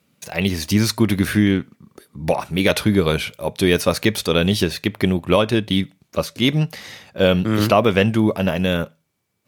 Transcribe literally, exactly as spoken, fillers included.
eigentlich ist dieses gute Gefühl, boah, mega trügerisch, ob du jetzt was gibst oder nicht. Es gibt genug Leute, die was geben. Ähm, mhm. Ich glaube, wenn du an eine